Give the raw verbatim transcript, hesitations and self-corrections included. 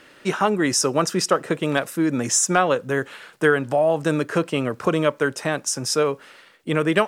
hungry, so once we start cooking that food and they smell it, they're they're involved in the cooking or putting up their tents. And so, you know, they don't